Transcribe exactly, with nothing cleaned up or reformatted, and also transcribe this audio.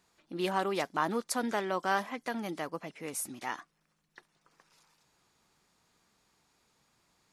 미화로 약 만 오천 달러가 할당된다고 발표했습니다.